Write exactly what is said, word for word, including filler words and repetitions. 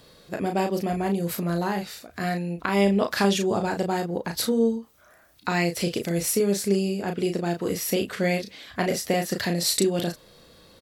That my Bible is my manual for my life, and I am not casual about the Bible at all. I take it very seriously. I believe the Bible is sacred and it's there to kind of steward us.